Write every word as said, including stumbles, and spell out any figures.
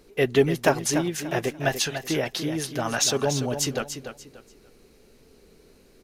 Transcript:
est demi-tardive avec maturité acquise dans la seconde moitié d'octobre.